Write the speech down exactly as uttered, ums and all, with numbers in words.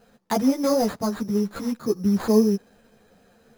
I didn't know responsibility could be so